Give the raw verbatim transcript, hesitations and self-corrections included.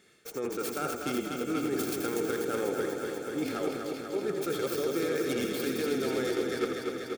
Rosnące statki różnych systemów reklamowych. Michał, powiedz coś o sobie i przejdziemy do mojego